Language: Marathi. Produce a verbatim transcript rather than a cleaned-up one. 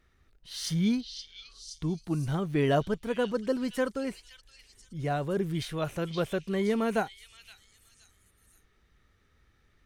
शी! तू पुन्हा वेळापत्रकाबद्दल विचारतोयस यावर विश्वासच बसत नाहीये माझा.